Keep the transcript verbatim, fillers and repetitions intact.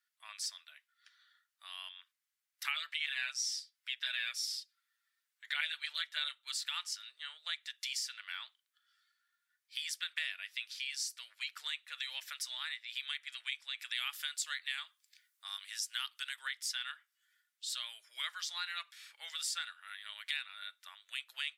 on Sunday. Um, Tyler Biadasz beat that ass. A guy that we liked out of Wisconsin, you know, liked a decent amount. He's been bad. I think he's the weak link of the offensive line. I think he might be the weak link of the offense right now. Um, he's not been a great center. So whoever's lining up over the center, uh, you know, again, uh, um, wink, wink,